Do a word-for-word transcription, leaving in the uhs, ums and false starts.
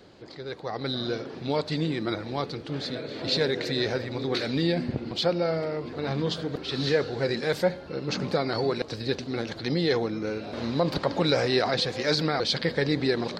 كذلك هو عمل مواطني، من المواطن التونسي يشارك في هذه المنظومه الامنيه، وان شاء الله نوصلوا باش نجابوا هذه الافه. المشكل تاعنا هو التهديدات الاقليميه، هو المنطقه كلها هي عايشه في ازمه. شقيقه ليبيا من